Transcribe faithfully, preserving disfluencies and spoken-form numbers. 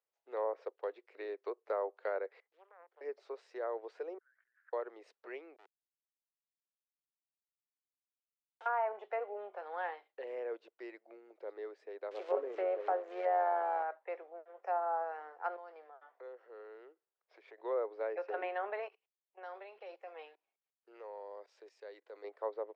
Nossa, pode crer, total, cara. E uma outra rede social, você lembra do Fórum Spring? Ah, é um de pergunta, não é? Era o de pergunta, meu, esse aí dava Que polêmica, você hein? fazia pergunta anônima. Aham. Você chegou a usar Eu esse aí? também não, brin... não brinquei também. Nossa, esse aí também causava